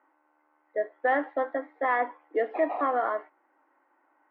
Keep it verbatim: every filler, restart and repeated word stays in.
The first was the South-Eastern part of